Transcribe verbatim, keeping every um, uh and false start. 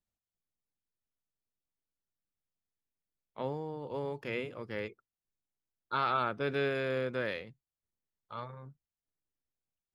哦，OK OK，啊啊，对对对对对，啊